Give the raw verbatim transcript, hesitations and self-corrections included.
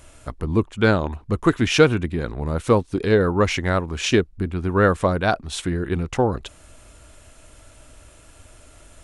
up and looked down, but quickly shut it again when I felt the air rushing out of the ship into the rarefied atmosphere in a torrent.